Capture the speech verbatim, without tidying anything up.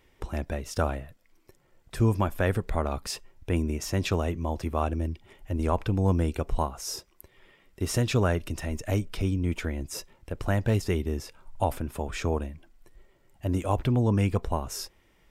plant-based diet. Two of my favourite products being the Essential eight multivitamin and the Optimal Omega Plus. The Essential eight contains eight key nutrients that plant-based eaters often fall short in. And the Optimal Omega Plus